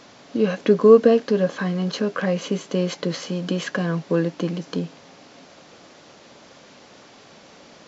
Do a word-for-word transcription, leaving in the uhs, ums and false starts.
You have to go back to the financial crisis days to see this kind of volatility.